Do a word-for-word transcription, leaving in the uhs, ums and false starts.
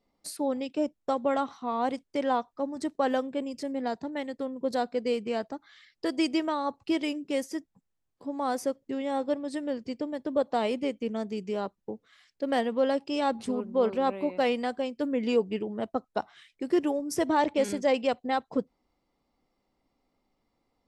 सोने का इतना बड़ा हार इतने लाख का मुझे पलंग के नीचे मिला था, मैंने तो उनको जाके दे दिया था। तो दीदी मैं आपकी रिंग कैसे घुमा सकती हूँ, या अगर मुझे मिलती तो मैं तो बता ही देती ना दीदी आपको। तो मैंने बोला कि आप झूठ झूठ बोल बोल रहे हो, आपको रही है। कहीं ना कहीं तो मिली होगी रूम में पक्का, क्योंकि रूम से बाहर कैसे हम्म। जाएगी, अपने आप खुद